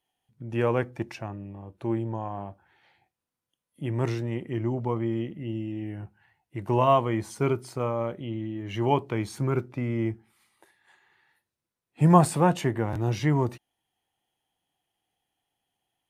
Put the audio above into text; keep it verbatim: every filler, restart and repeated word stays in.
dijalektičan, tu ima i mržnji, i ljubavi, i, i glave, i srca, i života, i smrti. Ima svačega, naš život